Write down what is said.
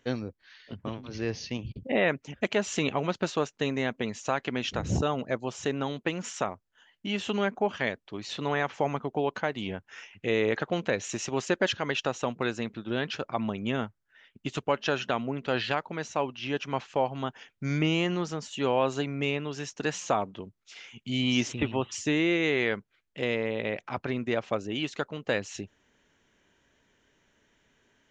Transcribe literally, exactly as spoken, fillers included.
vamos dizer assim. É, é que assim, algumas pessoas tendem a pensar que a meditação é você não pensar. E isso não é correto, isso não é a forma que eu colocaria. É, o que acontece? Se você praticar meditação, por exemplo, durante a manhã, isso pode te ajudar muito a já começar o dia de uma forma menos ansiosa e menos estressado. E se Sim, você é, aprender a fazer isso, o que acontece?